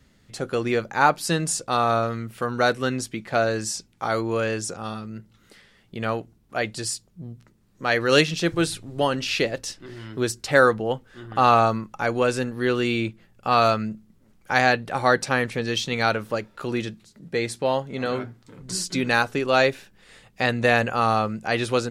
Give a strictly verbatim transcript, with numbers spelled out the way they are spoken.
Took a leave of absence um, from Redlands because I was, um, you know, I just, my relationship was one shit. Mm-hmm. It was terrible. Mm-hmm. Um, I wasn't really, um, I had a hard time transitioning out of like collegiate baseball, you know, okay. student athlete life. And then um, I just wasn't